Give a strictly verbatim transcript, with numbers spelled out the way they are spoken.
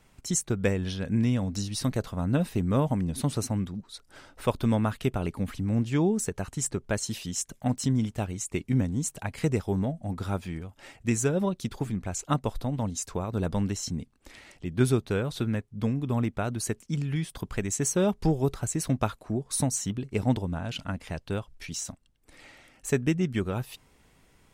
Artiste belge, né en dix-huit cent quatre-vingt-neuf et mort en mille neuf cent soixante-douze. Fortement marqué par les conflits mondiaux, cet artiste pacifiste, antimilitariste et humaniste a créé des romans en gravure, des œuvres qui trouvent une place importante dans l'histoire de la bande dessinée. Les deux auteurs se mettent donc dans les pas de cet illustre prédécesseur pour retracer son parcours sensible et rendre hommage à un créateur puissant. Cette B D biographie